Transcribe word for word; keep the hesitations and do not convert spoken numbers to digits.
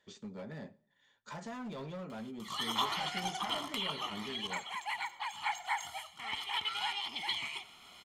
순간에 가장 영향을 많이 미치는 게 사실은 사람들과의 관계인 것 같아요.